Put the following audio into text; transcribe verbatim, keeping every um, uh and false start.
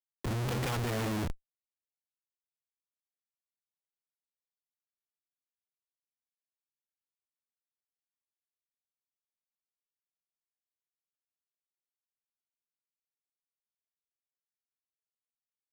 متابعين.